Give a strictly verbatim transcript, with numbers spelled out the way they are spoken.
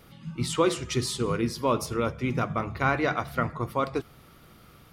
I suoi successori svolsero l'attività bancaria a Francoforte.